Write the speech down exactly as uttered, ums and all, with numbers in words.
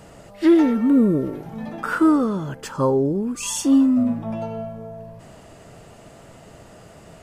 日暮客愁新。